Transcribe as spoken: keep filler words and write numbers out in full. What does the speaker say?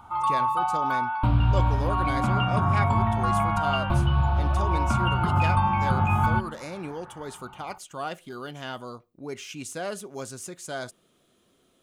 Jennifer Tillman, local organizer of Havre Toys for Tots. And Tillman's here to recap their third annual Toys for Tots drive here in Havre, which she says was a success.